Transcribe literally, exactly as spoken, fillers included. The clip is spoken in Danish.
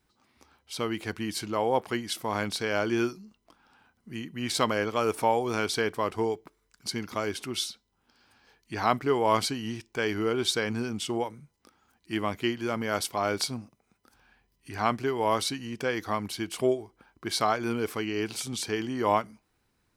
så vi kan blive til lov og pris for hans ærlighed. Vi, vi som allerede forud havde sat vort håb til Kristus. I ham blev også I, da I hørte sandhedens ord, evangeliet om jeres frelse. I ham blev også I, da I kom til tro, besejlet med forjættelsens hellige ånd.